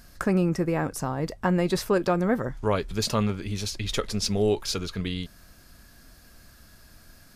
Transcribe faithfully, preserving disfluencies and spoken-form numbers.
clinging to the outside, and they just float down the river. Right, but this time he's just he's chucked in some orcs, so there's going to be